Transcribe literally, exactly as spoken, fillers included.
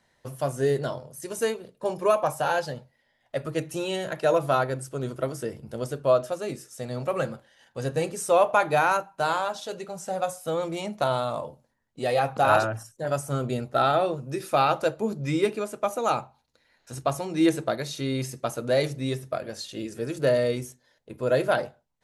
fazer. Não, se você comprou a passagem, é porque tinha aquela vaga disponível para você. Então você pode fazer isso, sem nenhum problema. Você tem que só pagar a taxa de conservação ambiental. E aí a taxa de Ah, conservação ambiental, de fato, é por dia que você passa lá. Se você passa um dia, você paga X, se passa dez dias, você paga X vezes dez e por aí vai.